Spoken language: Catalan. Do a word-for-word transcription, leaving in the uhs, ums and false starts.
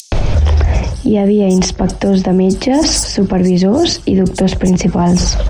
Hi havia inspectors de metges, supervisors i doctors principals.